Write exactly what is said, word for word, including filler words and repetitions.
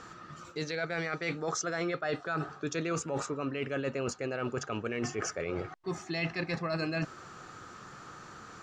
इस जगह पे हम यहाँ पे एक बॉक्स लगाएंगे पाइप का। तो चलिए उस बॉक्स को कंप्लीट कर लेते हैं, उसके अंदर हम कुछ कंपोनेंट्स फिक्स करेंगे। तो फ्लैट करके थोड़ा सा अंदर